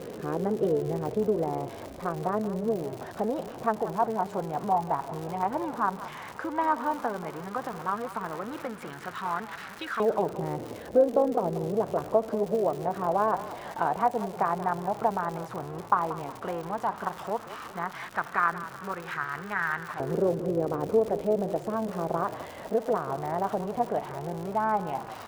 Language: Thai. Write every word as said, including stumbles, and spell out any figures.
นั่นเองนะคะที่ดูแลทางด้านนี้อยู่คราวนี้ทางกลุ่มภาคประชาชนเนี่ยมองแบบนี้นะคะถ้ามีความคืบหน้าเพิ่มเติมเนี่ยดิฉันก็จะมาเล่าให้ฟังแต่ว่านี่เป็นเสียงสะท้อนที่เขาออกมาเบื้องต้นตอนนี้หลักๆก็คือห่วงนะคะว่าถ้าจะมีการนำงบประมาณในส่วนนี้ไปเนี่ยเกรงว่าจะกระทบนะกับการบริหารงานของโรงพยาบาลทั่วประเทศมันจะสร้างภาระหรือเปล่านะแล้วคราวนี้ถ้าเกิดหาเงินไม่ได้เนี่ย